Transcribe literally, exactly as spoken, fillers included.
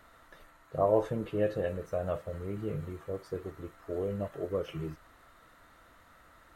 Daraufhin kehrte er mit seiner Familie in die Volksrepublik Polen nach Oberschlesien.